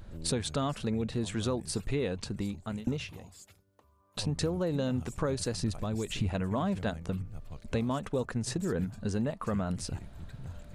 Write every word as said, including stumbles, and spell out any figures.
So startling would his results appear to the uninitiated. Until they learned the processes by which he had arrived at them, they might well consider him as a necromancer.